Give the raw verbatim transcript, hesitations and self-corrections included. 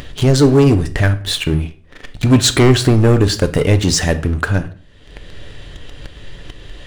He has a way with tapestry. You would scarcely notice that the edges had been cut.